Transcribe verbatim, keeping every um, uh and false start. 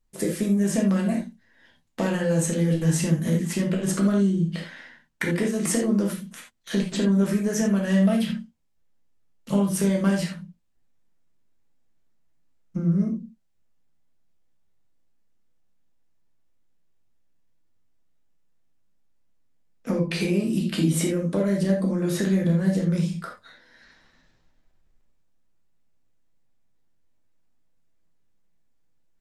este fin de semana para la celebración. Eh, siempre es como el, creo que es el segundo, el segundo fin de semana de mayo, once de mayo. Ujú. Ok, ¿y qué hicieron por allá? ¿Cómo lo celebran allá en México?